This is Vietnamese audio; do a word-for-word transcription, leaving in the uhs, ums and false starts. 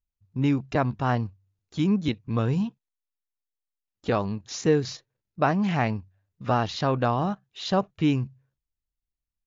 New campaign, chiến dịch mới. Chọn Sales, bán hàng, và sau đó Shopping.